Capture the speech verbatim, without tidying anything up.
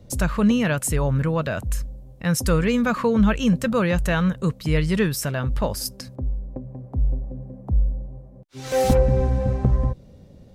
stationerats i området. En större invasion har inte börjat än, uppger Jerusalem Post.